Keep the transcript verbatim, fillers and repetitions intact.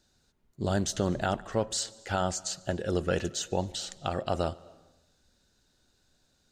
Limestone outcrops, karsts and elevated swamps are other.